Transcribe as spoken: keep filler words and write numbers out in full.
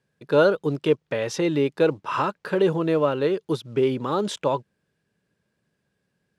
कर उनके पैसे लेकर भाग खड़े होने वाले उस बेईमान स्टॉक